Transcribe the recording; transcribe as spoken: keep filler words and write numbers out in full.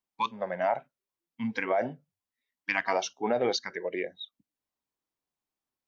pot nomenar un treball per a cadascuna de les categories.